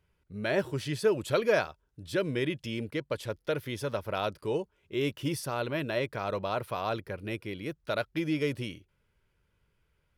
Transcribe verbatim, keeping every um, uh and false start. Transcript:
میں خوشی سے اچھل گیا جب میری ٹیم کے پچھتر فیصد افراد کو ایک ہی سال میں نئے کاروبار فعال کرنے کے لیے ترقی دی گئی تھی۔